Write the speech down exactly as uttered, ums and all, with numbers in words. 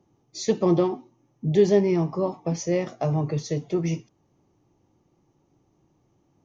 Cependant, deux années encore passèrent avant que cet objectif